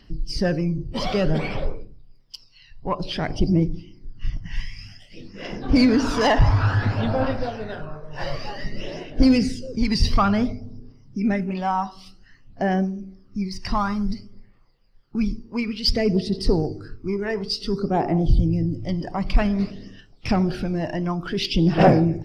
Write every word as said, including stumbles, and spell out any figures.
serving together. What attracted me? He was. Uh, he was. He was funny. He made me laugh. Um, he was kind. We we were just able to talk. We were able to talk about anything. And, and I came come from a, a non-Christian home,